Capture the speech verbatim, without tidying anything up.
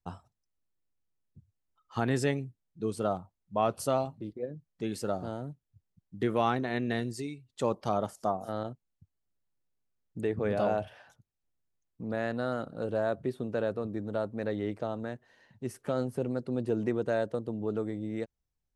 हनी सिंह दूसरा, बादशाह ठीक है। तीसरा, हाँ डिवाइन एंड नैंसी चौथा, रफ्तार। हाँ। देखो बताओ। यार, मैं ना रैप ही सुनता रहता हूँ दिन रात, मेरा यही काम है। इसका आंसर मैं तुम्हें जल्दी बताया था, तुम बोलोगे कि